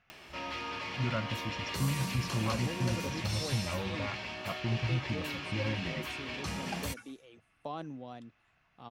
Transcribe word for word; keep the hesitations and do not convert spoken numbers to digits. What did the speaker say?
Durante sus estudios hizo varias publicaciones en la obra Apuntes de Filosofía del Derecho.